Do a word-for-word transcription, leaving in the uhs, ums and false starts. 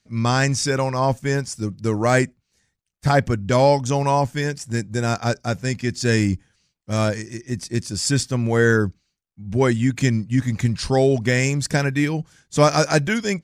mindset on offense, the the right type of dogs on offense, then then I I think it's a uh, it's it's a system where, boy, you can you can control games kind of deal. So I, I do think